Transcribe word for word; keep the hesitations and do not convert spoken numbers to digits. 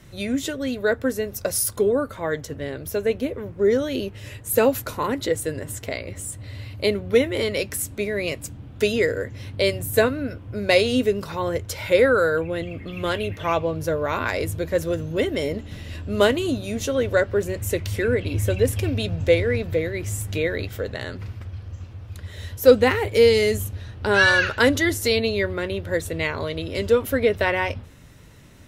usually represents a scorecard to them. So they get really self-conscious in this case. And women experience fear, and some may even call it terror when money problems arise, because with women, money usually represents security. So this can be very, very scary for them. So that is um, understanding your money personality. And don't forget that I